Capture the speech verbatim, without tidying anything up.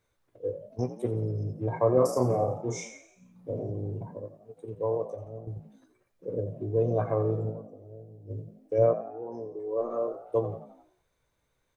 ممكن اللي حواليه أصلا ما يعرفوش، يعني اللي حواليه ممكن يبقى هو تمام، آه، بيبين اللي حواليه إن هو تمام بتاع، وهو من جواه ضمه.